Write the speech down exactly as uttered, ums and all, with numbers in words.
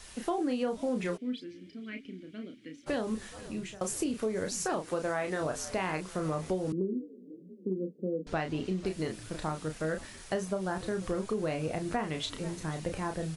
If only you'll hold your horses until I can develop this film, you shall see for yourself whether I know a stag from a bull moose, he was told by the indignant photographer as the latter broke away and vanished inside the cabin.